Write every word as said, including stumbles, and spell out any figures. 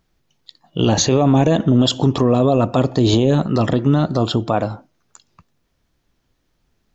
La seva mare només controlava la part egea del regne del seu pare.